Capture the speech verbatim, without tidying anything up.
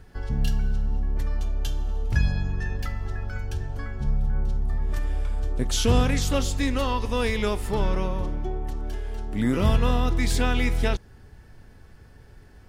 Εξόριστο στην όγδοη λεωφόρο, πληρώνω της αλήθειας.